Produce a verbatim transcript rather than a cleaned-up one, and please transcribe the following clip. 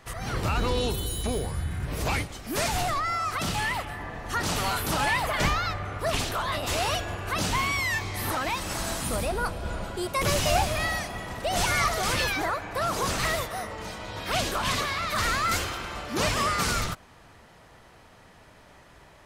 Battle four. Fight!